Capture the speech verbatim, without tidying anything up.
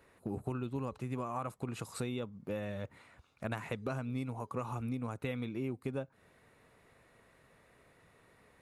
وكل دول وابتدي بقى اعرف كل شخصيه ب... آه، انا هحبها منين وهكرهها منين وهتعمل ايه وكده.